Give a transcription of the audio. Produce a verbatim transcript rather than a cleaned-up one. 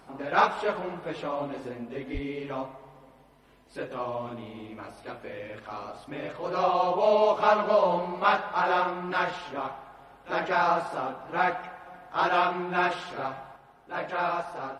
درفش خونفشان زندگی را ستانیم از کف خصم خدا و خلق امت. علم نشرح لک صدرک، علم نشرح لک صدرک.